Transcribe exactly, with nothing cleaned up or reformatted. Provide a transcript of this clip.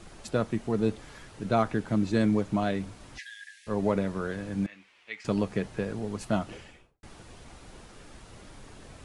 stuff before the, the doctor comes in with my, or whatever, and then takes a look at the, what was found.